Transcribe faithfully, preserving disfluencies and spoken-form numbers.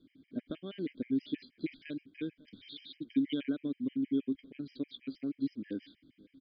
La parole est à Monsieur Stéphane Le, pour soutenir l'amendement numéro trois cent soixante-dix-neuf.